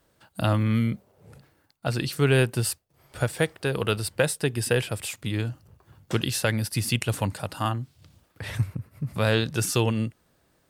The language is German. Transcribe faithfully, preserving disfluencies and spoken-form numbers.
Ähm, also ich würde das perfekte oder das beste Gesellschaftsspiel, würde ich sagen, ist die Siedler von Catan. Weil das so ein